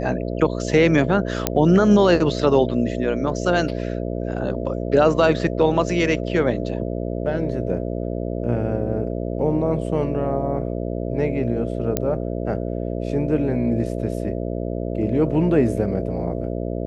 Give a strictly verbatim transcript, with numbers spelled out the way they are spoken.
yani çok sevmiyor falan. Ondan dolayı bu sırada olduğunu düşünüyorum. Yoksa ben yani biraz daha yüksekte olması gerekiyor bence. Bence de. Ee, ondan sonra ne geliyor sırada? Heh, Schindler'in Listesi geliyor. Bunu da izlemedim abi.